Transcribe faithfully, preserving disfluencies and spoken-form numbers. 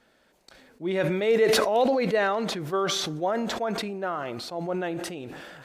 We have made it all the way down to verse one twenty-nine, Psalm one nineteen.